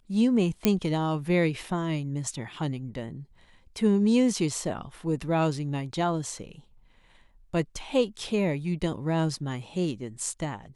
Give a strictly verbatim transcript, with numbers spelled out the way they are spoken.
You may think it all very fine, Mister Huntingdon, to amuse yourself with rousing my jealousy, but take care you don't rouse my hate instead.